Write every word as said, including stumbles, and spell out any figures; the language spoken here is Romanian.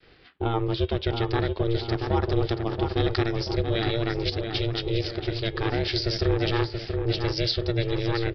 Am văzut o cercetare cu niște foarte multe portofele care distribuie aiurea niște cinci mii câte fiecare și se strâng deja niște zeci sute de milioane